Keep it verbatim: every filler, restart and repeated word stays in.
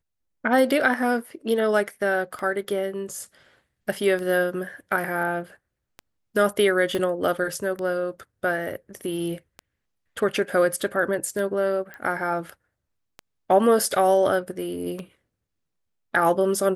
I do. I have, you know, like the cardigans, a few of them. I have not the original Lover Snow Globe, but the Tortured Poets Department Snow Globe. I have almost all of the albums on